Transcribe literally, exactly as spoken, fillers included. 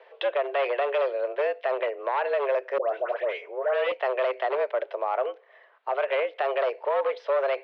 தொற்று கண்ட இடங்களிலிருந்து தங்கள் மாநிலங்களுக்கு வந்தவர்கள் உடனடி தங்களை தனிமைப்படுத்துமாறும் அவர்கள் தங்களை கோவிட் சோதனை